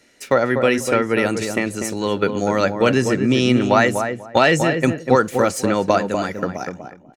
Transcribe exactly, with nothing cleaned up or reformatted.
for everybody, so everybody understands this a little bit more. Like, what does it mean? Why is why is it important for us to know about the microbiome?